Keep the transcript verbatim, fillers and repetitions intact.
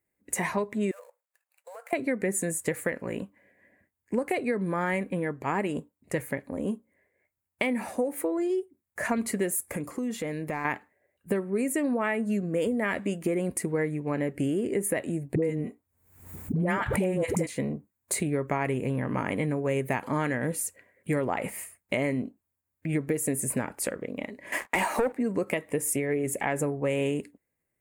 to help you look at your business differently, look at your mind and your body differently, and hopefully come to this conclusion that the reason why you may not be getting to where you want to be is that you've been not paying attention to your body and your mind in a way that honors your life, and your business is not serving it. I hope you look at this series as a way